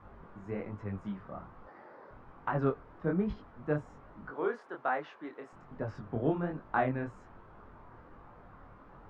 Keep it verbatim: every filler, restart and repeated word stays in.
sehr intensiv war. Also für mich das größte Beispiel ist das Brummen eines